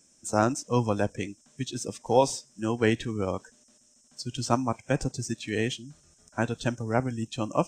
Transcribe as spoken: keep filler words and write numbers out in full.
sounds overlapping, which is of course no way to work. So to somewhat better the situation, either temporarily turn off